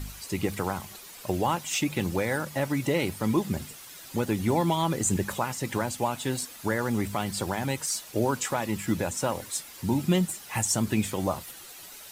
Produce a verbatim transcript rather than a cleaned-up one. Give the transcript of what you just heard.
to gift around. A watch she can wear every day from Movement. Whether your mom is into classic dress watches, rare and refined ceramics, or tried and true bestsellers, Movement has something she'll love.